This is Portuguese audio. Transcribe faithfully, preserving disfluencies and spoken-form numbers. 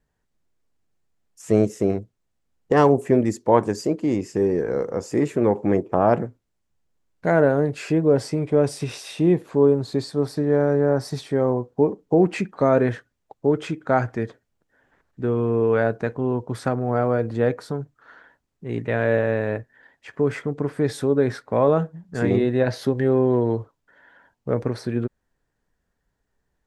Sim, sim. Tem algum filme de esporte assim que você eh, assiste, um documentário? Cara, antigo assim que eu assisti foi, não sei se você já, já assistiu, ao Co- Coach Carter, Coach Carter, do, é até com, com o Samuel L. Jackson. Ele é, tipo, acho que um professor da escola, aí Sim. ele assume o, é um professor de